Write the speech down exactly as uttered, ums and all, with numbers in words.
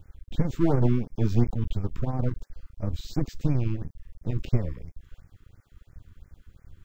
two forty is equal to the product of sixteen and k.